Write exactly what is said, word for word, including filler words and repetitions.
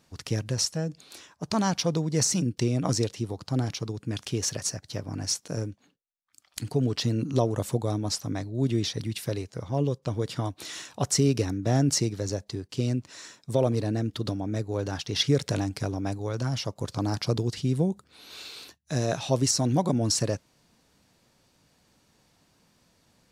ott kérdezted. A tanácsadó ugye szintén azért hívok tanácsadót, mert kész receptje van. Ezt Komocsin Laura fogalmazta meg úgy, ő is egy ügyfelétől hallotta, hogyha a cégemben, cégvezetőként valamire nem tudom a megoldást, és hirtelen kell a megoldás, akkor tanácsadót hívok. Ha viszont magamon szeret